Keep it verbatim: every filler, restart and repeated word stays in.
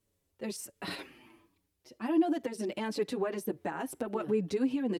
there's, I don't know that there's an answer to what is the best, but what yeah. we do here in the